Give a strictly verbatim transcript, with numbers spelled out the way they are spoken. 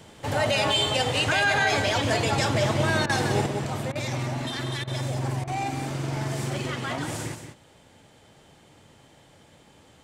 Thôi để em dừng đi đây cho mẹ mẹo rồi để cho mẹo buồn cà phê.